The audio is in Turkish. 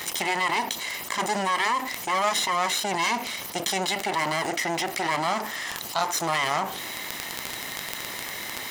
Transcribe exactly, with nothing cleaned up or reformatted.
etkilenerek kadınları yavaş yavaş yine ikinci plana, üçüncü plana atmaya,